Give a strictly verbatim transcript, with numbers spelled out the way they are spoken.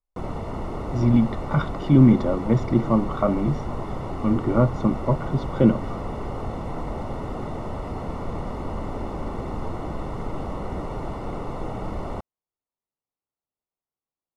Sie liegt acht Kilometer westlich von Przemyśl und gehört zum Okres Przyrów.